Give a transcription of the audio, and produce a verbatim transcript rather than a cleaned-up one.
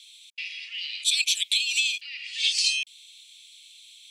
Sentry going up.